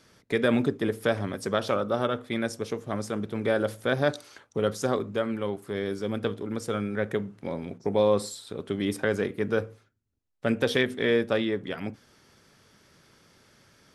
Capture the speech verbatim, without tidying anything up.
كده ممكن تلفها، ما تسيبهاش على ظهرك. في ناس بشوفها مثلا بتقوم جايه لفاها ولابسها قدام، لو في زي ما انت بتقول مثلا راكب ميكروباص اتوبيس حاجه زي كده. فانت شايف ايه طيب يعني؟